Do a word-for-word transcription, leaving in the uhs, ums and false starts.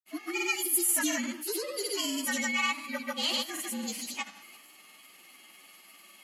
Decisión, fin de la locomotora significa